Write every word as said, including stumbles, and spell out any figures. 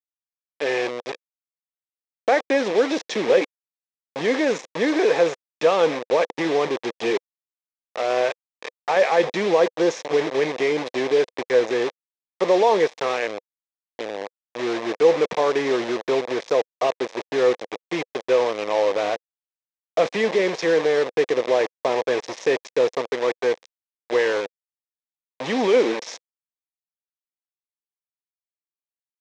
And fact is, we're just too late. Yuga's, Yuga has done what he wanted to do. Uh, I, I do like this when, when games do this, because it, for the longest time, you know, you're, you're building a party or you're building yourself up as the hero to defeat the villain and all of that. A few games here and there, I'm thinking of like Final Fantasy six does something like this, where you lose,